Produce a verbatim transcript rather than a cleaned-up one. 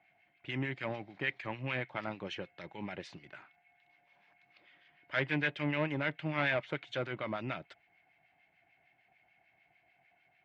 비밀경호국의 경호에 관한 것이었다고 말했습니다. 바이든 대통령은 이날 통화에 앞서 기자들과 만나